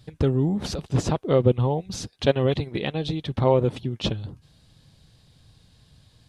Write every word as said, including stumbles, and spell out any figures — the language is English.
And the roofs of the suburban homes, generating the energy to power the future.